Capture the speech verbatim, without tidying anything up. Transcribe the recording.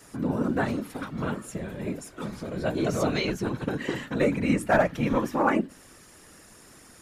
no andar em farmácia, é isso, professora? Já isso mesmo. Alegria estar aqui, vamos falar em